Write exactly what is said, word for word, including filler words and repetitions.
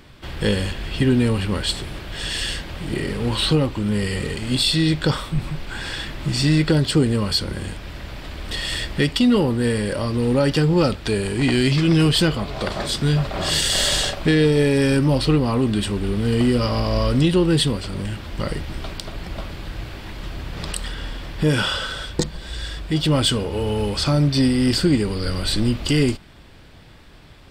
えー、昼寝をしまして、えー、おそらくねいちじかんいちじかんちょい寝ましたね。え昨日ねあの来客があって昼寝をしなかったんですね。えー、まあそれもあるんでしょうけどね、いやーにど寝しましたね。はい、えー、行きましょう。さんじ過ぎでございまして、日経